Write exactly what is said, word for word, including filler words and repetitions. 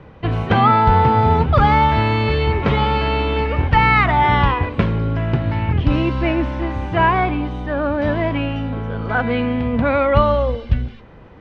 Loving her